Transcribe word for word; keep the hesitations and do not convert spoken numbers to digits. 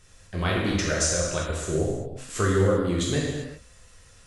Am I to be dressed up like a fool for your amusement?